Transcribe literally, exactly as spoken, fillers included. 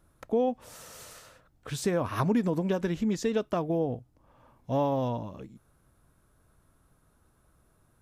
싶고, 글쎄요, 아무리 노동자들의 힘이 세졌다고 어